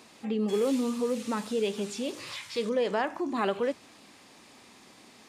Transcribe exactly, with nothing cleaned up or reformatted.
ডিমগুলো নুন হলুদ মাখিয়ে রেখেছি সেগুলো এবার খুব ভালো করে